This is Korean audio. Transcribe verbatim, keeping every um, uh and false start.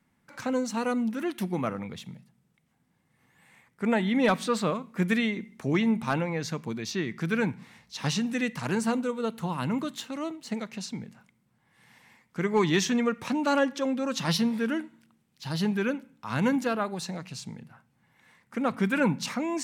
하는 사람들을 두고 말하는 것입니다. 그러나 이미 앞서서 그들이 보인 반응에서 보듯이 그들은 자신들이 다른 사람들보다 더 아는 것처럼 생각했습니다. 그리고 예수님을 판단할 정도로 자신들을, 자신들은 아는 자라고 생각했습니다. 그러나 그들은 창세